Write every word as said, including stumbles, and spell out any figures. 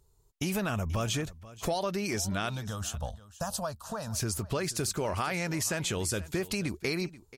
Even on a budget, quality is non-negotiable. That's why Quince is the place to score high-end essentials at fifty to eighty